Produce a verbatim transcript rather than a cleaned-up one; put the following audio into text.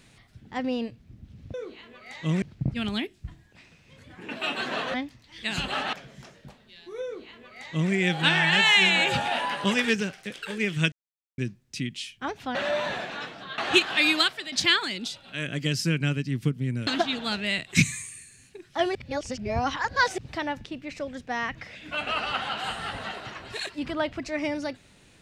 I mean... Oh. You want to learn? Yeah. Only if uh, right. Hudson, only if it's a, only if Hudson to teach. I'm fine. He, are you up for the challenge? I, I guess so. Now that you put me in a. Don't you love it? I mean, girl, how about kind of keep your shoulders back? You could like put your hands like